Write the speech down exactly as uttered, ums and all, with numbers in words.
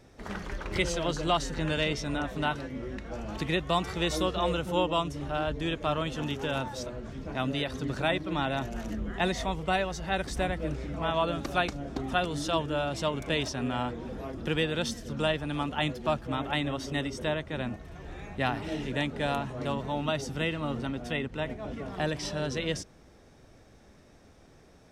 Gisteren was het lastig in de race en uh, vandaag heb ik dit band gewisseld, andere voorband. Uh, het duurde een paar rondjes om die, te, ja, om die echt te begrijpen. Maar uh, Alex van voorbij was erg sterk. En, maar we hadden vrij, vrijwel dezelfde, dezelfde pace. En uh, ik probeerde rustig te blijven en hem aan het eind te pakken. Maar aan het einde was hij net iets sterker. En, ja, ik denk uh, dat we gewoon wijs tevreden zijn, maar we zijn met de tweede plek. Alex uh, zijn eerste.